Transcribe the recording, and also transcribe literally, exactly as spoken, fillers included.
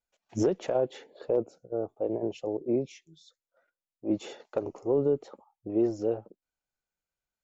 The judge had uh, financial issues, which concluded with the